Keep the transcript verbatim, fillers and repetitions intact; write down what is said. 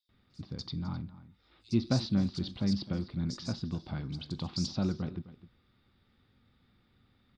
thirty-nine. He is best known for his plain-spoken and accessible poems that often celebrate the